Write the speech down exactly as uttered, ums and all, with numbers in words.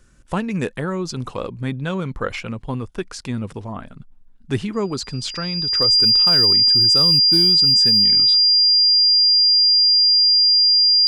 Finding that arrows and club made no impression upon the thick skin of the lion, the hero was constrained to trust entirely to his own thews and sinews.